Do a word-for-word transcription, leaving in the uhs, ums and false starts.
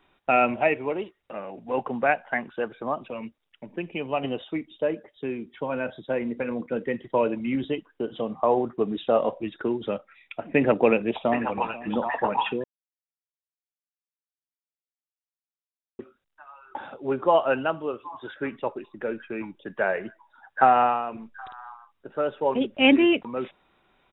Um, hey everybody, uh, welcome back. Thanks ever so much. I'm, I'm thinking of running a sweepstake to try and ascertain if anyone can identify the music that's on hold when we start off these calls. I, I think I've got it this time, but I'm not quite sure. We've got a number of discrete topics to go through today. Um, the first one... Hey, Andy, the most...